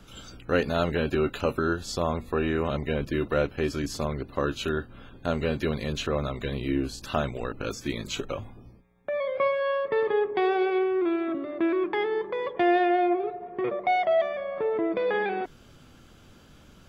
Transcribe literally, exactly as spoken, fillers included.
Right now I'm going to do a cover song for you. I'm going to do Brad Paisley's song Departure. I'm going to do an intro, and I'm going to use Time Warp as the intro.